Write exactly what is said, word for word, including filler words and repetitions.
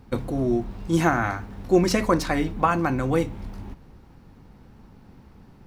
เดี๋ยวกูอีห่ากูไม่ใช่คนใช้บ้านมันนะเว้ย